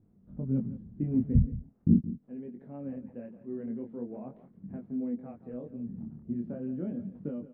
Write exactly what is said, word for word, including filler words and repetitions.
pumping up Steely fans, and I made the comment that we were going to go for a walk, have some morning cocktails, and he decided to join us. So